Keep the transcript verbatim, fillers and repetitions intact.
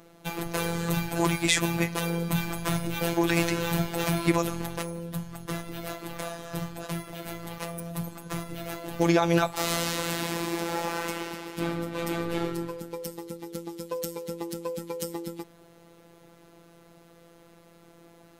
মনি কি শুনবে? বলেই দি, কি বলো? মনি আমি না